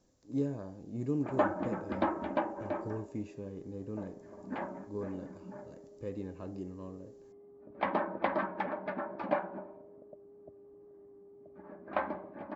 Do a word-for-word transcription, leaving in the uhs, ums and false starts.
ya you don't go and pet a a goldfish right they don't like go and like like pet it and hug it and all right